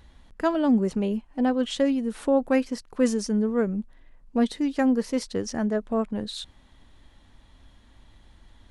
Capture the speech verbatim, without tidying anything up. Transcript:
Come along with me, and I will show you the four greatest quizzes in the room, my two younger sisters and their partners."